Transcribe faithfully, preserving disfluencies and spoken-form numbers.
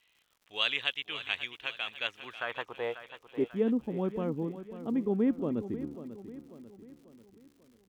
পোৱালি হাতীটোৰ হাঁহি উঠা কাম কাজবোৰ চাই থাকোতে কেতিয়ানো সময় পাৰ হ'ল আমি গমেই পোৱা নাছিলো।